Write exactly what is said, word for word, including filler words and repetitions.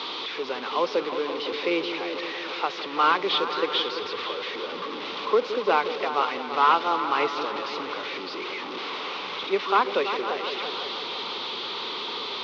Für seine außergewöhnliche Fähigkeit, fast magische Trickschüsse zu vollführen. Kurz gesagt, er war ein wahrer Meister der Snookerphysik. Ihr fragt euch vielleicht,